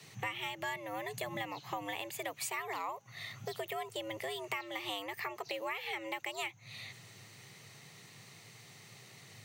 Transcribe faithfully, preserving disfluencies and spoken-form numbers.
Và hai bên nữa, nói chung là một thùng là em sẽ đục sáu lỗ. Quý cô chú anh chị mình cứ yên tâm là hàng nó không có bị quá hầm đâu cả nhà.